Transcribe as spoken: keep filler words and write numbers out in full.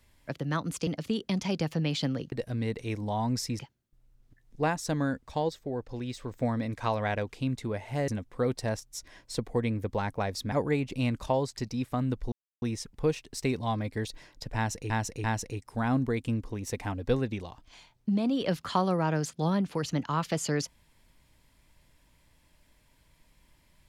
of the Mountain State of the Anti-Defamation League. Amid a long season. Last summer, calls for police reform in Colorado came to a head of protests supporting the Black Lives Matter outrage, and calls to defund the police pushed state lawmakers to pass a, pass a, pass a groundbreaking police accountability law. Many of Colorado's law enforcement officers